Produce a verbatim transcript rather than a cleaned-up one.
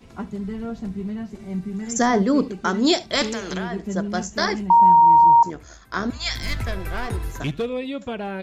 atenderos en primera, en primera Салют, а мне это нравится. Поставь. А мне это нравится. И todo ello para